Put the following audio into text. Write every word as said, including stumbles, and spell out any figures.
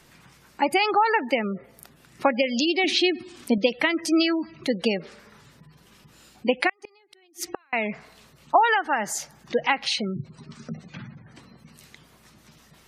I thank all of them for their leadership that they continue to give. They continue to inspire all of us to action.